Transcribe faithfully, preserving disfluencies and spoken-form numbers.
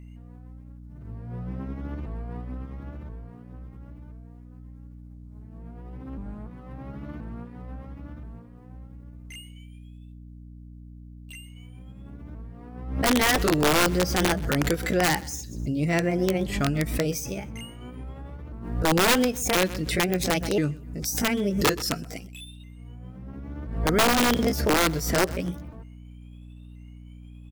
But now the world is on the brink of collapse, and you haven't even shown your face yet. The world needs help and trainers like you. It's time we did something. Everyone in this world is helping.